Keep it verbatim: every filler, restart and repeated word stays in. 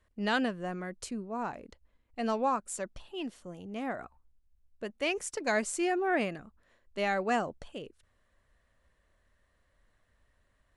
None of them are too wide, and the walks are painfully narrow. But thanks to Garcia Moreno, they are well paved.